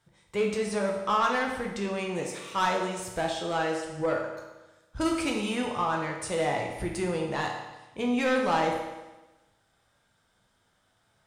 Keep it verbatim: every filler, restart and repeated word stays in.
They deserve honor for doing this highly specialized work. Who can you honor today for doing that in your life